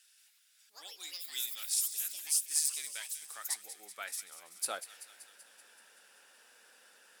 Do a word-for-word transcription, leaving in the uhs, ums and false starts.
what we really must, and this, this is getting back to the crux of what we're basing it on. So,